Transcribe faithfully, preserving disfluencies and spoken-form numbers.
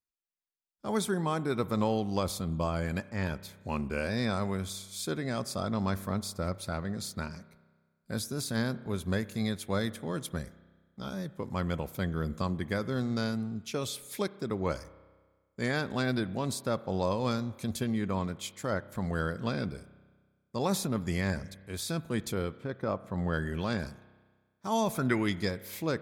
I was reminded of an old lesson by an aunt one day. I was sitting outside on my front steps having a snack. As this ant was making its way towards me, I put my middle finger and thumb together and then just flicked it away. The ant landed one step below and continued on its trek from where it landed. The lesson of the ant is simply to pick up from where you land. How often do we get flicked